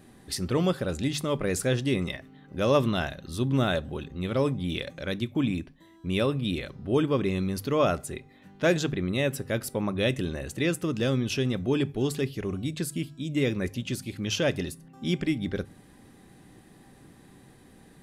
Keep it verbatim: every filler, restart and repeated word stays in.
В синдромах различного происхождения – головная, зубная боль, невралгия, радикулит, миалгия, боль во время менструации – также применяется как вспомогательное средство для уменьшения боли после хирургических и диагностических вмешательств и при гипертонии.